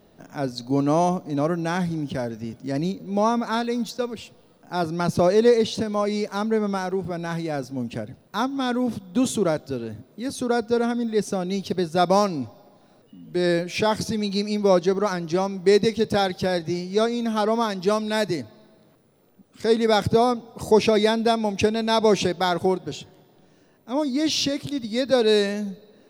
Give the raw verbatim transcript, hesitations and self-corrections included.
از گناه اینا رو نهی می‌کردید. یعنی ما هم اهل این چیزا باشیم. از مسائل اجتماعی امر به معروف و نهی از منکر. امر معروف دو صورت داره. یه صورت داره همین لسانی که به زبان به شخصی میگیم این واجب رو انجام بده که ترک کردی، یا این حرام انجام نده. خیلی وقتا خوشایندم ممکنه نباشه، برخورد بشه. اما یه شکلی دیگه داره